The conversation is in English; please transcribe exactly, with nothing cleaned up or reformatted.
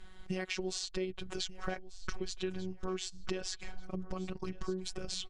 The actual state of this cracked, twisted, and burst disc abundantly proves this.